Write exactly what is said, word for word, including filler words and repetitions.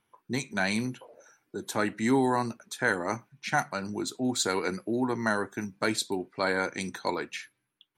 Nicknamed the Tiburon Terror, Chapman was also an All-American baseball player in college.